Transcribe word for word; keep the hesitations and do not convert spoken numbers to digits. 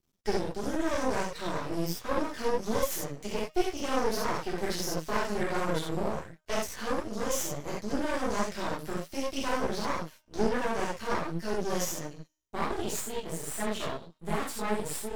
Go to Blue Nile dot com and use promo code LISTEN to get fifty dollars off your purchase of five hundred dollars or more. That's code LISTEN at Blue Nile dot com for fifty dollars off. Blue Nile dot com, code LISTEN. Quality sleep is essential. That's why the sleep